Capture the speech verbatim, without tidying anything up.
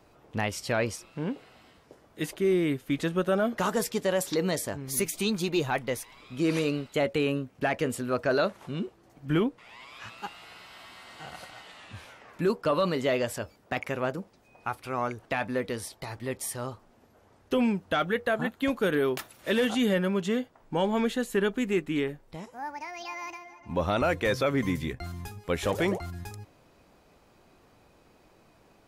Nice choice. इसके features बताना। कागज की तरह स्लिम है sir. Sixteen GB hard disk, gaming, chatting, black and silver colour. Blue blue cover मिल जाएगा सर। पैक करवा दूं? After all tablet is tablet sir. तुम टैबलेट टैबलेट क्यों कर रहे हो? एलर्जी है ना मुझे। मॉम हमेशा सिरप ही देती है। बहाना कैसा भी दीजिए, पर शॉपिंग